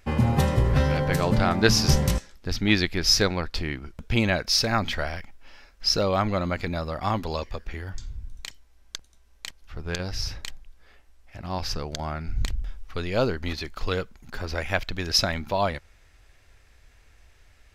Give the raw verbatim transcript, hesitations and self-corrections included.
Having a big old time. This is this music is similar to the Peanuts soundtrack, so I'm going to make another envelope up here for this, and also one for the other music clip because they have to be the same volume.